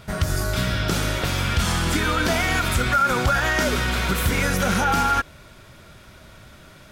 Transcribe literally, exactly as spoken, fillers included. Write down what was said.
You live to run away, but fears the heart.